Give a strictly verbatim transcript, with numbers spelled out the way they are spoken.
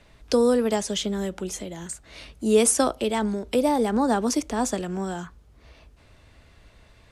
todo el brazo lleno de pulseras. Y eso era, era la moda, vos estabas a la moda.